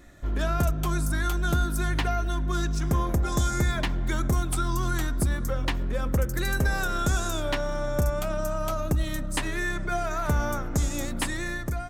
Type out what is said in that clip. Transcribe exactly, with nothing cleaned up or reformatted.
Я отпустил навсегда, но почему в голове, как он целует тебя, я проклинаю не тебя, не тебя.